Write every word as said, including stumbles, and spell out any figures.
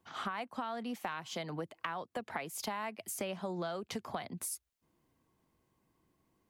High quality fashion without the price tag. Say hello to Quince.